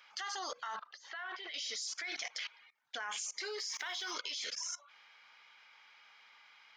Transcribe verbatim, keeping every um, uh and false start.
Total of seventeen issues printed, plus two special issues.